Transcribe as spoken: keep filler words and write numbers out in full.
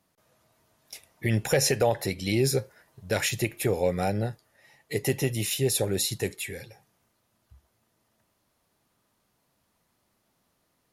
Une précédente église, d'architecture romane, était édifiée sur le site actuel.